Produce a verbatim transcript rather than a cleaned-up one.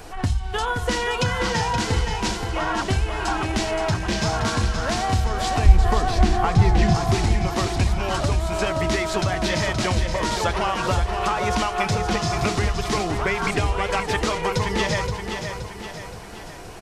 First things first, I give you the universe in small doses every day so that your head don't burst. I climb the highest mountains and take the rarest roads. Baby doll, I got you covered from your head.